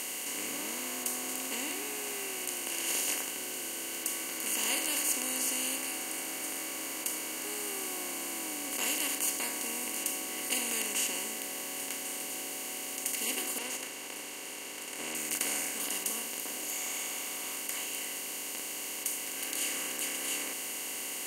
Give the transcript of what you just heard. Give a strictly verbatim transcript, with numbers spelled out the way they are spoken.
Weihnachtsmusik, Weihnachtsbacken in München. Leberkuchen. Noch einmal.